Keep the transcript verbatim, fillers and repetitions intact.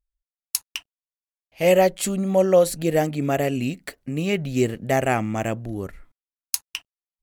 Hera chuny molos gi rangi maralik nie dier daram marabuor.